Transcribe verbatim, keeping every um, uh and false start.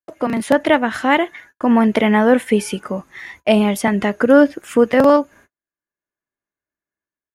Comenzó a trabajar como entrenador físico en el Santa Cruz Football Club.